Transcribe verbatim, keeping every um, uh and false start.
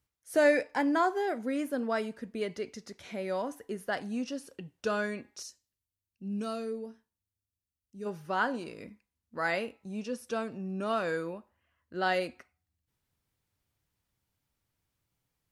So another reason why you could be addicted to chaos is that you just don't know your value, right? You just don't know, like,